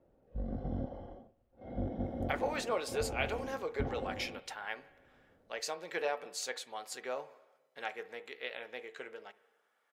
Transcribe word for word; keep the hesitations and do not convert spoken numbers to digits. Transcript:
I've always noticed this. I don't have a good recollection of time. Like, something could happen six months ago, and I could think, and I think it could have been like